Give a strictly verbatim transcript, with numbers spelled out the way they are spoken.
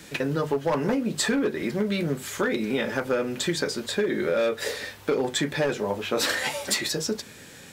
another one, maybe two of these, maybe even three. You know, have um, two sets of two, uh, but or two pairs rather, shall I say? Two sets of two.